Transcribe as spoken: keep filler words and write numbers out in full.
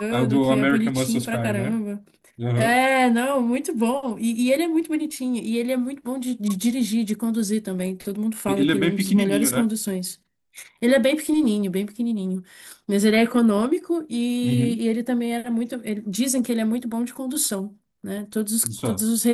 É o do que é American Muscle bonitinho pra Spy, né? caramba. Aham. É, não, muito bom. E, e ele é muito bonitinho. E ele é muito bom de, de dirigir, de conduzir também. Todo mundo fala Ele é que ele é bem um dos pequenininho, melhores né? conduções. Ele é bem pequenininho, bem pequenininho. Mas ele é econômico e, Uhum. e ele também era muito. ele- dizem que ele é muito bom de condução, né? Todos os, todos Só. os